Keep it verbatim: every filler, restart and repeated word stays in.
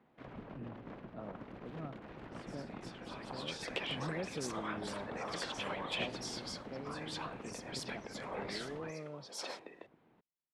Ờ, đúng rồi. Cái từ